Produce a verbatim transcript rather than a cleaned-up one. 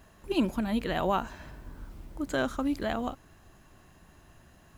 ผู้หญิงคนนั้นอีกแล้วอ่ะกูเจอเขาอีกแล้วอ่ะ